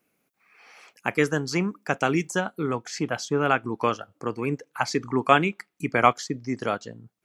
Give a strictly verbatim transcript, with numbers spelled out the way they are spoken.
Aquest enzim catalitza l'oxidació de la glucosa, produint àcid glucònic i peròxid d'hidrogen.